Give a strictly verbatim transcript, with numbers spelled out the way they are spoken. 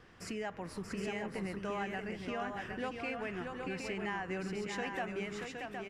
por sus clientes de toda la región, lo que, bueno, que llena de orgullo y también